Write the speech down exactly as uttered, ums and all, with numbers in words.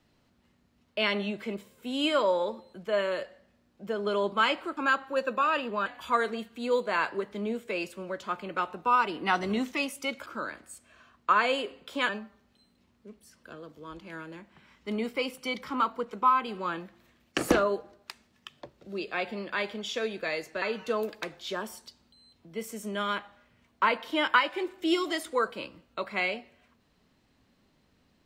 and you can feel the the little micro come up with a body one. Hardly feel that with the NuFace when we're talking about the body. Now the NuFace did currents. I can't, oops, got a little blonde hair on there. The NuFace did come up with the body one. So we, I can, I can show you guys, but I don't, I just, this is not, I can't, I can feel this working, okay?